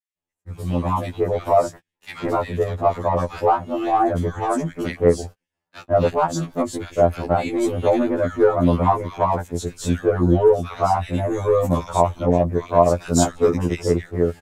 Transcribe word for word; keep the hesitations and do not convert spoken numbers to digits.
The Milwaukee cable product came out today and talk about our Platinum line of guitar instrument cables. Now the Platinum is something special. That means it's only going to appear on the Milwaukee product if it's considered world-class in any room or cost no object products, and that's certainly the case here.